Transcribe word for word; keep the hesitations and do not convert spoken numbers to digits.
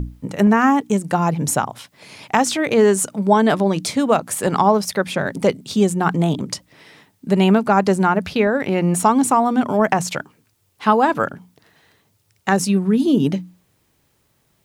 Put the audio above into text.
and that is God himself. Esther is one of only two books in all of Scripture that he is not named. The name of God does not appear in Song of Solomon or Esther. However, as you read